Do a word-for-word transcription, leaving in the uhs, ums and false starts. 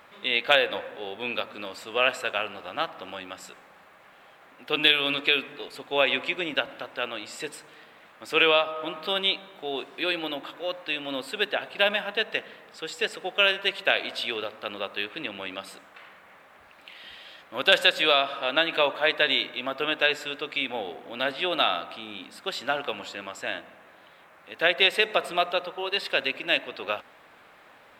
彼の文学の素晴らしさがあるのだなと思います。トンネルを抜けるとそこは雪国だったってあの一節、それは本当にこう良いものを書こうというものを全て諦め果てて、そしてそこから出てきた一行だったのだというふうに思います。私たちは何かを書いたりまとめたりするときも同じような気に少しなるかもしれません。大抵切羽詰まったところでしかできないことが